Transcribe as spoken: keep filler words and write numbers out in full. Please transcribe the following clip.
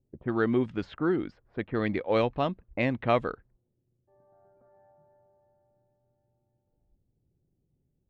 to remove the screws securing the oil pump and cover.